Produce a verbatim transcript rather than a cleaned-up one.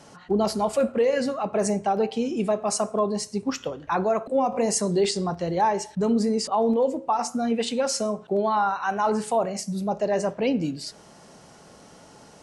O nacional foi preso, apresentado aqui e vai passar por audiência de custódia. Agora, com a apreensão destes materiais, damos início a um novo passo na investigação, com a análise forense dos materiais apreendidos.